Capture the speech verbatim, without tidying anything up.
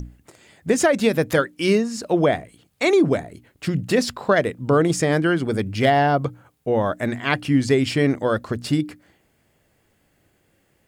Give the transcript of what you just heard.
This idea that there is a way, any way, to discredit Bernie Sanders with a jab or an accusation or a critique,